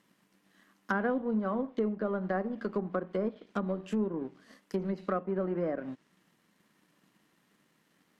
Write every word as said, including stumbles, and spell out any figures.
Ara el bunyol té un calendari que comparteix amb el xurro, que és més propi de l'hivern.